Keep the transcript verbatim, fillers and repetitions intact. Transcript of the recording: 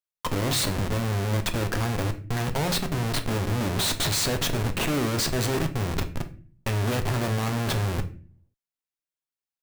Close and then network item may also be used to search for the curious as a ignorant, and yet have a mind on.